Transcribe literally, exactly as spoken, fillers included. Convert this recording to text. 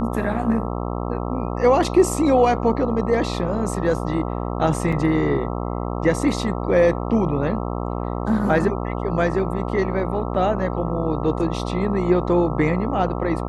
Será, né? Eu acho que sim, ou é porque eu não me dei a chance de, ass- de assim, de, de assistir é, tudo, né? Mas eu Aham. vi que, mas eu vi que ele vai voltar, né, como Doutor Destino, e eu tô bem animado pra isso.